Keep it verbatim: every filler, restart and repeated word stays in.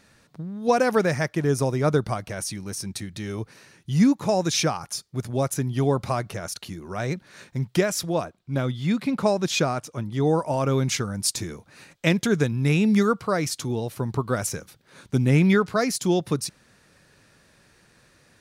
whatever the heck it is all the other podcasts you listen to do. You call the shots with what's in your podcast queue, right? And guess what? Now you can call the shots on your auto insurance too. Enter the Name Your Price tool from Progressive. The Name Your Price tool puts